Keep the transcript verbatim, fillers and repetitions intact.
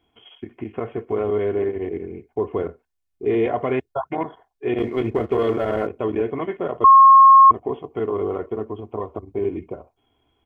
Sí, quizás se pueda ver eh, por fuera. Eh, aparentamos, eh, en cuanto a la estabilidad económica, aparentamos una cosa, pero de verdad que la cosa está bastante delicada.